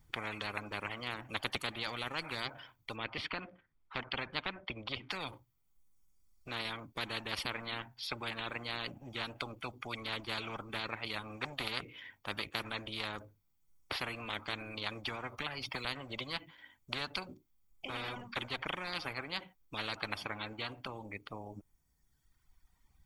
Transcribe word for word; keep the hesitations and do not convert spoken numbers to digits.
peredaran darahnya. Nah, ketika dia olahraga, otomatis kan heart rate-nya kan tinggi tuh. Nah, yang pada dasarnya sebenarnya jantung tuh punya jalur darah yang gede, tapi karena dia sering makan yang jorok lah istilahnya, jadinya dia tuh yeah. eh, kerja keras, akhirnya malah kena serangan jantung gitu.